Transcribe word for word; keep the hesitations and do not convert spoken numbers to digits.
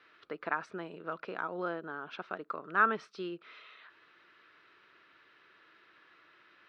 v tej krásnej veľkej aule na Šafárikovom námestí.